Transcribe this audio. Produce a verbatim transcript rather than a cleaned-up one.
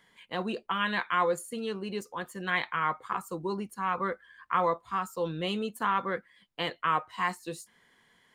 And we honor our senior leaders on tonight, our Apostle Willie Talbert, our Apostle Mamie Talbert, and our pastors.